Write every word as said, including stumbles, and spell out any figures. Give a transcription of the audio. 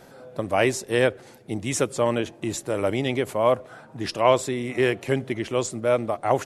dann weiß er, in dieser Zone ist Lawinengefahr, die Straße könnte geschlossen werden, der